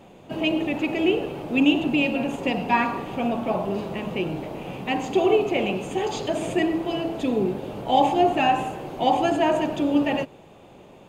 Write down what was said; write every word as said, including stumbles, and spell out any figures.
Think critically, we need to be able to step back from a problem and think. And storytelling, such a simple tool, offers us, offers us a tool that is